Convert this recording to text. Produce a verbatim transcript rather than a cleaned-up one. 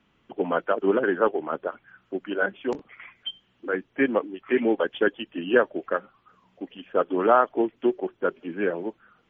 komata dollar eza komata population ba ite mitemo ba tiaki te ya koka kokisa dollar ko to ko stabiliser yango